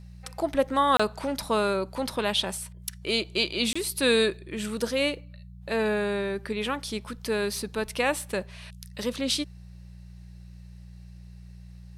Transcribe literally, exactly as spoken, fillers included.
complètement euh, contre, euh, contre la chasse. Et, et, et juste, euh, je voudrais euh, que les gens qui écoutent euh, ce podcast réfléchissent